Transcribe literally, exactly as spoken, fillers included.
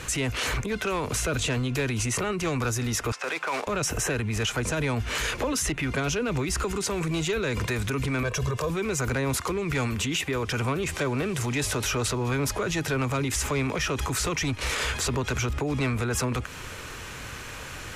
Jutro starcia Nigerii z Islandią, Brazylii z Kostaryką oraz Serbii ze Szwajcarią. Polscy piłkarze na boisko wrócą w niedzielę, gdy w drugim meczu grupowym zagrają z Kolumbią. Dziś biało-czerwoni w pełnym dwudziestoosobowym składzie trenowali w swoim ośrodku w Soczi. W sobotę przed południem wylecą do